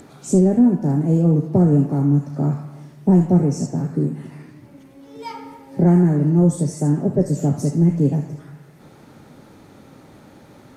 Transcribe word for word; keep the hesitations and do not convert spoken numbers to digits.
Siellä rantaan ei ollut paljonkaan matkaa, vain parisataa kyynärää. Rannalle noustessaan opetuslapset näkivät,